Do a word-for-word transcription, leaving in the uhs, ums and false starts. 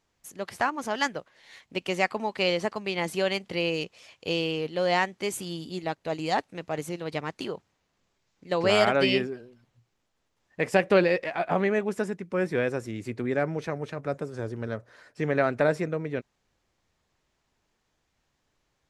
lo que estábamos hablando, de que sea como que esa combinación entre eh, lo de antes y, y la actualidad, me parece lo llamativo. Lo Claro, y verde. es, exacto, el- eh, a, a mí me gusta ese tipo de ciudades así. Si tuviera mucha, mucha plata, o sea, si me, la- si me levantara siendo millonario,